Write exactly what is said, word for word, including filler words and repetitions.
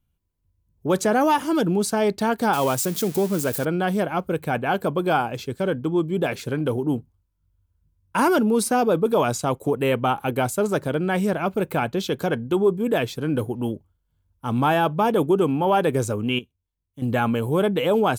Wace rawa Ahmed Musa ya taka a wasan cin kofin zakaran nahiyar Afirka da aka buga a shekarar dubu biyu da ashirin da hudu? Ahmed Musa bai buga wasa ko ɗaya ba a gasar zakaran nahiyar Afirka ta shekarar dubu biyu da ashirin da hudu, amma ya ba da gudunmawa daga zaune, inda mai horar da 'yan wasa